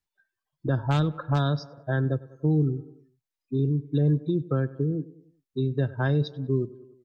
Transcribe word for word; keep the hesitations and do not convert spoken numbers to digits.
The Hulk husk and the Fool in Plenty Party is the highest good.